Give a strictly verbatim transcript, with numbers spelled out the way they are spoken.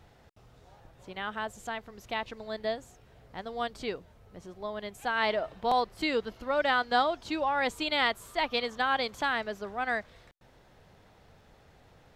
So he now has the sign from his catcher, Melendez. And the one two. Misses low and inside. Ball two. The throwdown, though, to Aracena at second is not in time as the runner